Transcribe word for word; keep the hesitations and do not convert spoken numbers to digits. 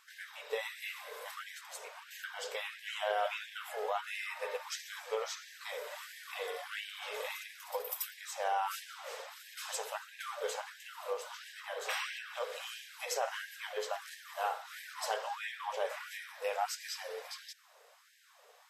de organismos en los que haya habido una fuga de, de depósitos de cloro, sino que eh, hay eh, conducto que se ha, se ha fracturado, que se han entrado los dos materiales en movimiento, y esa reacción es la que genera esa nube, vamos a decir, de, de gas que se, que se